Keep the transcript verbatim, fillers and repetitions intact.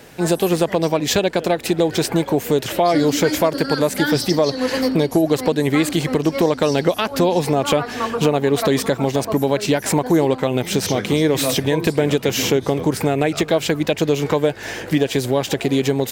Organizatorzy zaplanowali szereg atrakcji dla uczestników. Trwa już czwarty Podlaski Festiwal Kół Gospodyń Wiejskich i Produktu Lokalnego, a to oznacza, że na wielu stoiskach można spróbować, jak smakują lokalne przysmaki. Rozstrzygnięty będzie też konkurs na najciekawsze witacze dożynkowe. Widać je zwłaszcza, kiedy jedziemy od